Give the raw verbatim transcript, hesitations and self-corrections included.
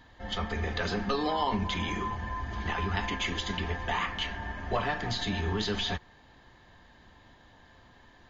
something that doesn't belong to you. Now you have to choose to give it back. What happens to you is of